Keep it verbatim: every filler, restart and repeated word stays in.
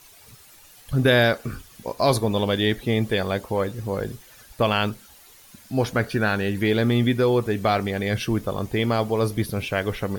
De azt gondolom egyébként tényleg, hogy, hogy talán most megcsinálni egy véleményvideót, egy bármilyen ilyen súlytalan témából, az biztonságosabb,